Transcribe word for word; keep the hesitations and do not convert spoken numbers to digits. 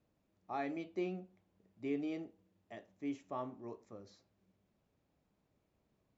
I am meeting Deneen at Fish Farm Road first